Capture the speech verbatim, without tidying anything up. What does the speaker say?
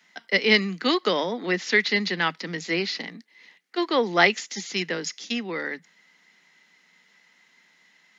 in Google with search engine optimization, Google likes to see those keywords